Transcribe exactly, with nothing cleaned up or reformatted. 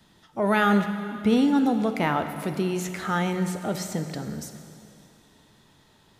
around being on the lookout for these kinds of symptoms.